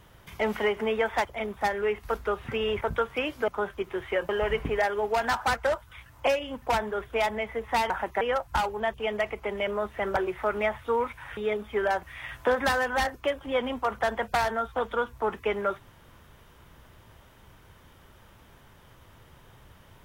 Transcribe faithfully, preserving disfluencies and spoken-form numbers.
en Fresnillo, en San Luis Potosí, Potosí, Constitución, Dolores Hidalgo, Guanajuato, e cuando sea necesario a una tienda que tenemos en California Sur y en Ciudad. Entonces la verdad que es bien importante para nosotros porque nos